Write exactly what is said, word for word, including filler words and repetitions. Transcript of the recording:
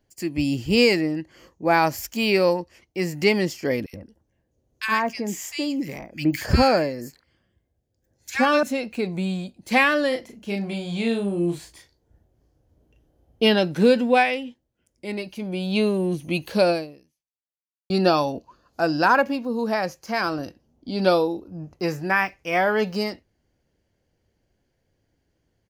to be hidden while skill is demonstrated. I can see that because talented can be talent can be used in a good way, and it can be used because, you know, a lot of people who has talent, you know, is not arrogant.